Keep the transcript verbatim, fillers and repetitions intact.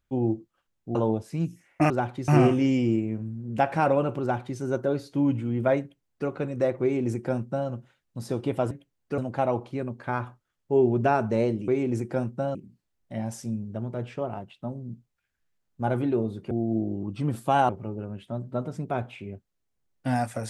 o o assim, os artistas, Ah, ele dá carona pros artistas até o estúdio e vai trocando ideia com eles e cantando, não sei o que, fazendo um karaokê no carro, ou o da Adele, com eles e cantando. É assim, dá vontade de chorar, de tão maravilhoso que o Jimmy Fallon, o programa, de tanta, tanta simpatia. ah, faz